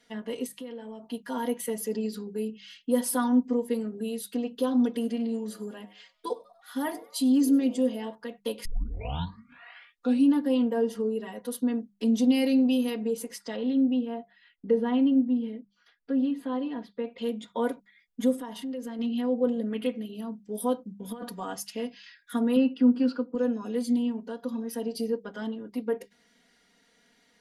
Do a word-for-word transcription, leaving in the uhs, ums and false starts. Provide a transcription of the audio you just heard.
आता है। इसके अलावा आपकी कार एक्सेसरीज हो गई या साउंड प्रूफिंग हो गई, उसके लिए क्या मटेरियल यूज हो रहा है, तो हर चीज में जो है आपका टेक्स्ट कहीं ना कहीं इंडल्ज हो ही रहा है। तो उसमें इंजीनियरिंग भी है, बेसिक स्टाइलिंग भी है, डिजाइनिंग भी है। तो ये सारे एस्पेक्ट है। और जो फैशन डिजाइनिंग है वो वो लिमिटेड नहीं है, वो बहुत बहुत वास्ट है। हमें क्योंकि उसका पूरा नॉलेज नहीं होता तो हमें सारी चीजें पता नहीं होती, बट